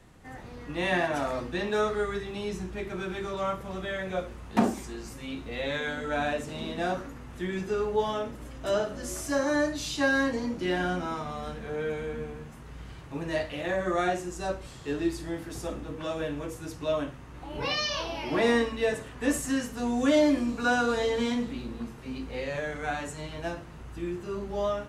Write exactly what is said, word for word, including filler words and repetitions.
Now, bend over with your knees and pick up a big old armful of air and go, this is the air rising up through the warmth of the sun shining down on earth. And when that air rises up, it leaves room for something to blow in. What's this blowing? Wind. Wind, yes. This is the wind blowing in beneath the air rising up through the warmth